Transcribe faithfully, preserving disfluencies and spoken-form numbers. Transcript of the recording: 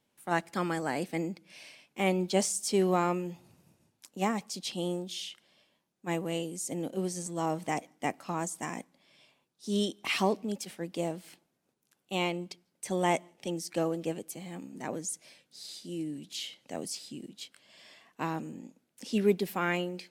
reflect on my life and and just to um, yeah to change my ways. And it was his love that that caused that. He helped me to forgive and to let things go and give it to him. That was huge. That was huge. Um, he redefined